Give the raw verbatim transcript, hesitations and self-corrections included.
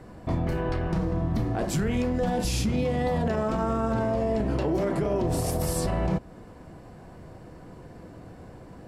I dreamed that she and I were ghosts.